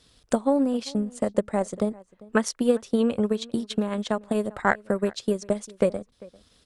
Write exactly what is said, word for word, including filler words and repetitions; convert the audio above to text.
"The whole nation," said the president, "must be a team in which each man shall play the part for which he is best fitted."